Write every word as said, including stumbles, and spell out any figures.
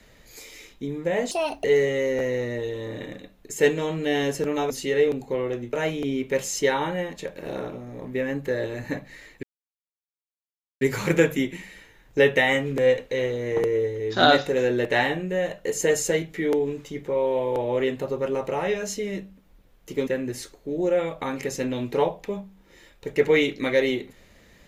Invece, eh, se non, se non avessi un colore di rai persiane, cioè, eh, ovviamente ricordati le tende e di Certo. mettere delle tende. E se sei più un tipo orientato per la privacy, ti conviene tende scura, anche se non troppo, perché poi magari